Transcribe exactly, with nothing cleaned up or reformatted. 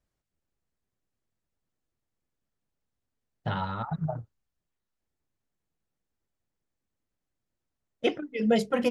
Tá. E por, mas por que